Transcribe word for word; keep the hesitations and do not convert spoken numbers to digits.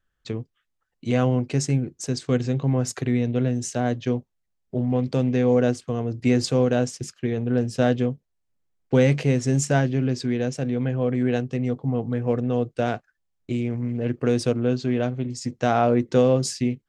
¿sí? Y aunque se, se esfuercen como escribiendo el ensayo un montón de horas, pongamos diez horas escribiendo el ensayo, puede que ese ensayo les hubiera salido mejor y hubieran tenido como mejor nota y mm, el profesor los hubiera felicitado y todo, sí,